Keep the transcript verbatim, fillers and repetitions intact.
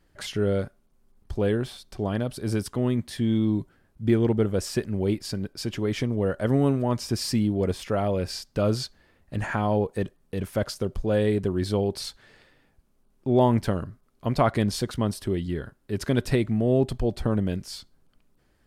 extra players to lineups is it's going to be a little bit of a sit and wait situation where everyone wants to see what Astralis does and how it, it affects their play, the results long term. I'm talking six months to a year. It's going to take multiple tournaments